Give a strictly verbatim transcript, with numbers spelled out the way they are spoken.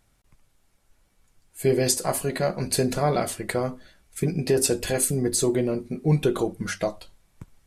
Für Westafrika und Zentralafrika finden derzeit Treffen mit sogenannten Untergruppen statt.